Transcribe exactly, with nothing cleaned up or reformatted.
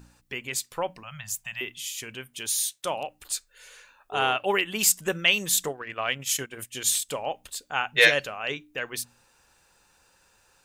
biggest problem is that it should have just stopped. Uh, or at least the main storyline should have just stopped at yeah. Jedi. There was